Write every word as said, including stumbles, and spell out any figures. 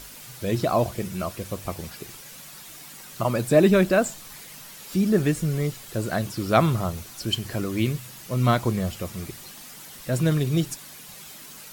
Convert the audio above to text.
welche auch hinten auf der Verpackung steht. Warum erzähle ich euch das? Viele wissen nicht, dass es einen Zusammenhang zwischen Kalorien und Makronährstoffen gibt. Das ist nämlich nichts